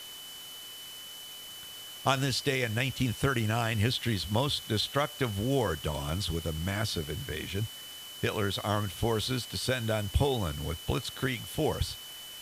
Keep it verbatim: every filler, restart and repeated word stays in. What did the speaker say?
On this day in nineteen thirty-nine, history's most destructive war dawns with a massive invasion. Hitler's armed forces descend on Poland with blitzkrieg force.